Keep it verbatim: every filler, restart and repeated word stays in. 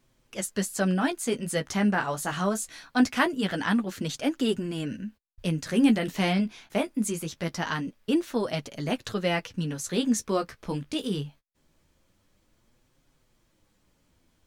ist bis zum neunzehnten September außer Haus und kann Ihren Anruf nicht entgegennehmen. In dringenden Fällen wenden Sie sich bitte an info at elektrowerk Regensburg punkt de.